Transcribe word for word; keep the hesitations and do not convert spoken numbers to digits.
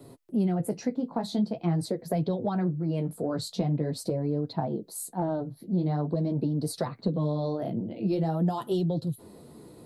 you know, it's a tricky question to answer because I don't want to reinforce gender stereotypes of, you know, women being distractible and, you know, not able to